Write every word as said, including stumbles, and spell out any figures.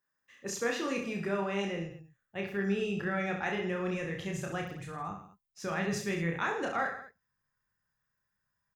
Especially if you go in and, like for me, growing up, I didn't know any other kids that liked to draw. So I just figured, I'm the art